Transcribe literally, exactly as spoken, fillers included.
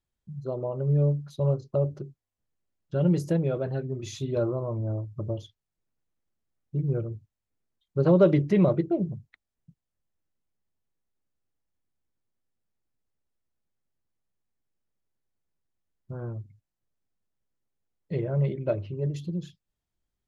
Zamanım yok. Sonrasında artık canım istemiyor. Ben her gün bir şey yazamam ya. O kadar. Bilmiyorum. Zaten o da bitti mi? Bitmedi mi? Ha. E yani illaki geliştirir.